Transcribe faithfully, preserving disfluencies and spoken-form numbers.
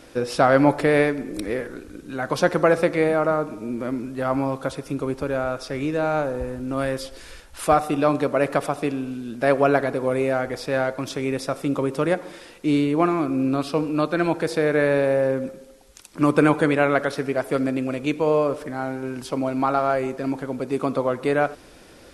Sabemos que eh, la cosa es que parece que ahora eh, llevamos casi cinco victorias seguidas, eh, no es fácil, aunque parezca fácil, da igual la categoría que sea, conseguir esas cinco victorias. Y bueno, no, son, no tenemos que ser, eh, no tenemos que mirar la clasificación de ningún equipo. Al final somos el Málaga y tenemos que competir contra cualquiera.